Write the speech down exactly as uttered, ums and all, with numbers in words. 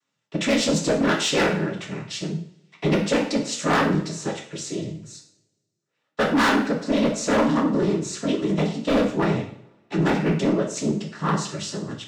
Patricius did not share her attraction, and objected strongly to such proceedings. But Monica pleaded so humbly and sweetly that he gave way, and let her do what seemed to cause her so much